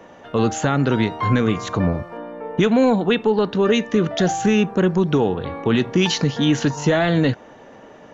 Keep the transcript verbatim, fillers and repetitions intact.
Олександрові Гнилицькому. Йому випало творити в часи перебудови політичних і соціальних